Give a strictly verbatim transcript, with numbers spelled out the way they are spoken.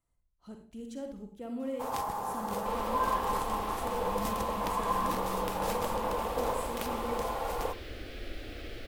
हत्येच्या धोक्यामुळे